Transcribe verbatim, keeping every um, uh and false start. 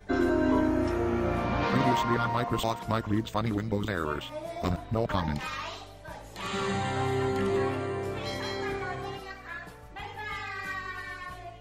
Previously on Microsoft, Mike reads funny Windows errors. Uh, no comment.